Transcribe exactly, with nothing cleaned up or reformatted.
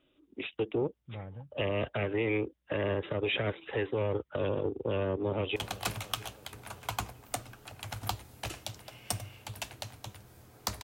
بیست و دو از این صد و شصت هزار مهاجر.